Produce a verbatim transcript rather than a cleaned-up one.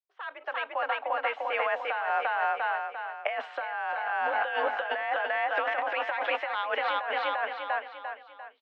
Sabe também Sabe quando também aconteceu, aconteceu essa, essa, essa, essa mudança, né? Se você for pensar aqui, sei lá, origem da